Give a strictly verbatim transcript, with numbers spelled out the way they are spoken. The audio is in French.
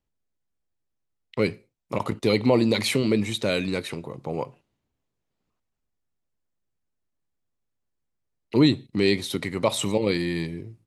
Oui. Alors que théoriquement, l'inaction mène juste à l'inaction, quoi, pour moi. Oui, mais ce quelque part, souvent, est.